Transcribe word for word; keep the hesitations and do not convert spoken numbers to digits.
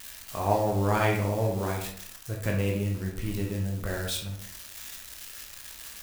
All right, all right, the Canadian repeated in embarrassment.